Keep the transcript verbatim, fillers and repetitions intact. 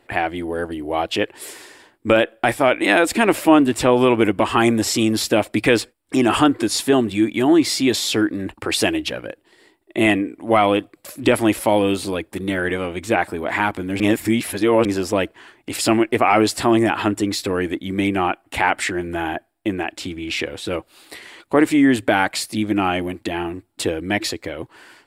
have you, wherever you watch it. But I thought, yeah, it's kind of fun to tell a little bit of behind-the-scenes stuff, because in a hunt that's filmed, you, you only see a certain percentage of it. And while it definitely follows like the narrative of exactly what happened, there's is like if someone if I was telling that hunting story that you may not capture in that in that T V show. So quite a few years back, Steve and I went down to Mexico